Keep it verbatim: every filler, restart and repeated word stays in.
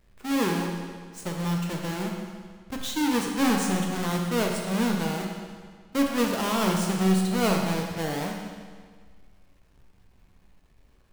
"True," said Montraville, "but she was innocent when I first knew her. It was I seduced her, Beauclerc."